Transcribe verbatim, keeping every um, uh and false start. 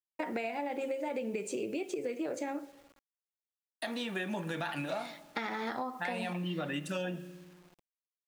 bạn bè hay là đi với gia đình để chị biết chị giới thiệu cho? Em đi với một người bạn nữa. À ok. Hai anh em đi vào đấy chơi.